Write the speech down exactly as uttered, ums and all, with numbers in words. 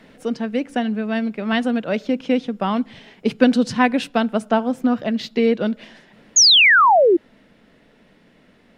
unterwegs sein und wir wollen gemeinsam mit euch hier Kirche bauen. Ich bin total gespannt, was daraus noch entsteht und